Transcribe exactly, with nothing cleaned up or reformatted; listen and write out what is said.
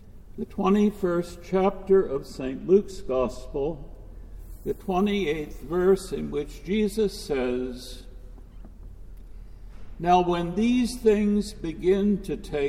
The twenty-first chapter of Saint Luke's Gospel, the twenty-eighth verse, in which Jesus says, "Now when these things begin to take